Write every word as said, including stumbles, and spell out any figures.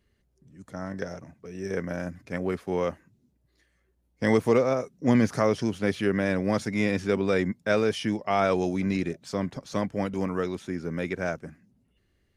You kind of got them. But yeah, man, can't wait for can't wait for the uh, women's college hoops next year, man. And once again, N C double A, L S U, Iowa, we need it some some point during the regular season. Make it happen.